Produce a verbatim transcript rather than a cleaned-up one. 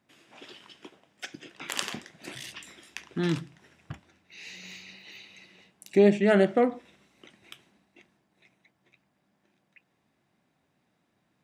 Mm. ¿Qué decía Néstor?